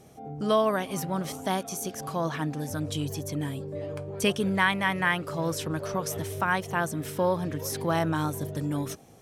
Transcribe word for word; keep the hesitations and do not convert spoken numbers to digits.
Laura is one of thirty-six call handlers on duty tonight, taking nine nine nine calls from across the five thousand four hundred square miles of the North.